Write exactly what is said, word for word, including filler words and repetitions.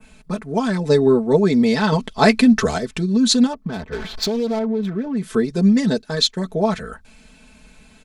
But while they were rowing me out, I contrived to loosen up matters so that I was really free the minute I struck water.